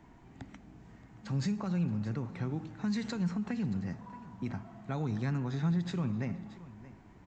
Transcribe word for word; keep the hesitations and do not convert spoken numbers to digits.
정신과적인 문제도 결국 현실적인 선택의 문제이다 라고 얘기하는 것이 현실치료인데,